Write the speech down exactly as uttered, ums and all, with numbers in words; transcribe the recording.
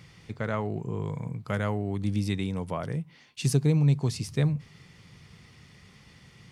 care au, care au divizie de inovare și să creăm un ecosistem